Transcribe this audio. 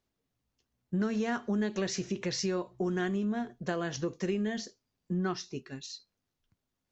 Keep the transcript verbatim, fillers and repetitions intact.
No hi ha una classificació unànime de les doctrines gnòstiques.